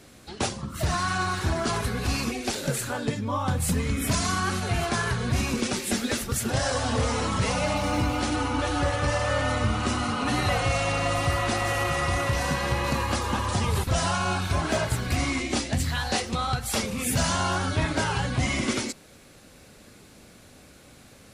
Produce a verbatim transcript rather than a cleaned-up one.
بس خلي دموعك تسيل جبلك بس